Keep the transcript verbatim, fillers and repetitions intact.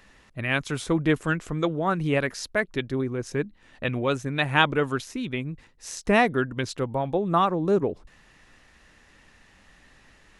An answer so different from the one he had expected to elicit, and was in the habit of receiving, staggered Mister Bumble not a little.